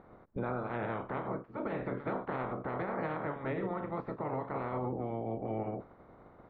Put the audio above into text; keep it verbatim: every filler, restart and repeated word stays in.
Não, é, o prova, tudo bem, se eu quiser um prova, o prova é, é, é o meio onde você coloca lá o, o, o